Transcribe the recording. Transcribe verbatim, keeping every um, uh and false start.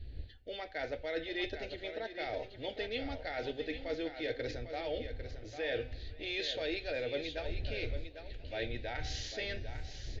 Uma casa para a direita tem que vir para cá, ó. Não tem nenhuma casa, eu vou ter que fazer o quê? Acrescentar um, zero. E isso aí, galera, vai me dar o quê? Vai me dar cem.